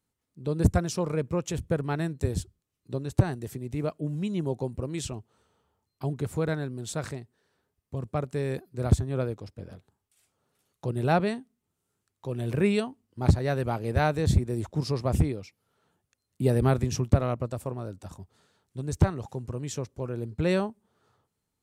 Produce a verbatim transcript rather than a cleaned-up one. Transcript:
¿Dónde están esos reproches permanentes? ¿Dónde está, en definitiva, un mínimo compromiso, aunque fuera en el mensaje por parte de la señora de Cospedal? Con el AVE, con el río, más allá de vaguedades y de discursos vacíos, y además de insultar a la plataforma del Tajo. ¿Dónde están los compromisos por el empleo,